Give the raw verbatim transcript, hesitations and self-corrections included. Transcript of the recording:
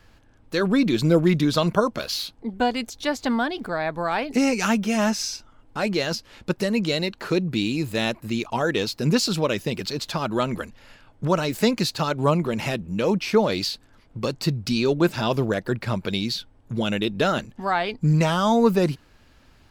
They're redos, and they're redos on purpose. But it's just a money grab, right? Yeah, I guess. I guess. But then again, it could be that the artist, and this is what I think, it's it's Todd Rundgren. What I think is Todd Rundgren had no choice but to deal with how the record companies wanted it done. Right. Now that he